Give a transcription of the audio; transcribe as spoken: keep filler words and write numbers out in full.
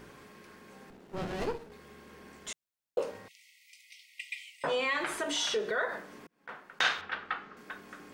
One, two, and some sugar.